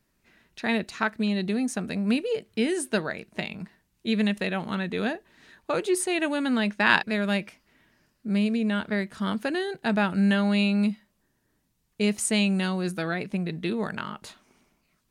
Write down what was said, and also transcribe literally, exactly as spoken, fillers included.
trying to talk me into doing something. Maybe it is the right thing, even if they don't want to do it. What would you say to women like that? They're like maybe not very confident about knowing if saying no is the right thing to do or not.